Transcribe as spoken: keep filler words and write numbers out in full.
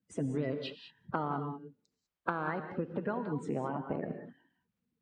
and rich, um, I put the golden seal out there.